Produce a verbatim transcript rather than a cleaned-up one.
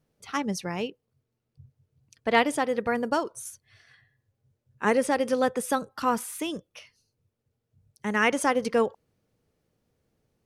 time is right. But I decided to burn the boats. I decided to let the sunk costs sink. And I decided to go